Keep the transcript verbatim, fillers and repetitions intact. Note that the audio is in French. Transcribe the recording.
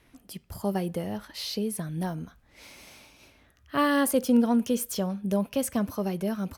du provider chez un homme? Ah, c'est une grande question. Donc, qu'est-ce qu'un provider? Un